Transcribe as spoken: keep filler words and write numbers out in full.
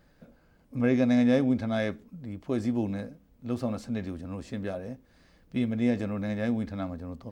American နိုင်ငံရေးဝန်ထမ်းရဲ့ဒီဖွဲ့စည်းပုံနဲ့လှုပ်ဆောင်တဲ့စနစ်တွေကိုကျွန်တော်တို့ရှင်းပြတယ်ပြီးမနေ့ကကျွန်တော်နိုင်ငံရေးဝန်ထမ်းမှာကျွန်တော်